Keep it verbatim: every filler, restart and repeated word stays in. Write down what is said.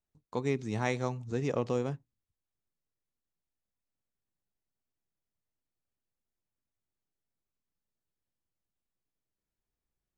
Có game gì hay không? Giới thiệu cho tôi với.